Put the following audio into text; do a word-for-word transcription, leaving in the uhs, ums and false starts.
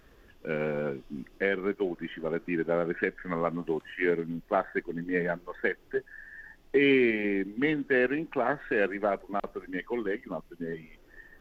eh, R dodici, vale a dire dalla reception all'anno dodici, ero in classe con i miei anno sette, e mentre ero in classe è arrivato un altro dei miei colleghi, un altro dei miei